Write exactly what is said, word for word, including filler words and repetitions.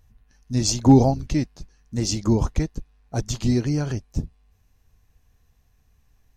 Ne zigoran ket, ne zigor ket, ha digeriñ a rit.